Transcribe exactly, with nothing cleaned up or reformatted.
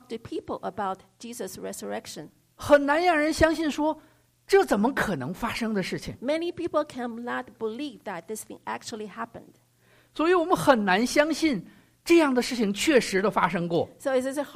to people about Jesus' resurrection. 很难让人相信说，这怎么可能发生的事情。Many people cannot believe that this thing actually happened. 所以我们很难相信这样的事情确实的发生过。So it is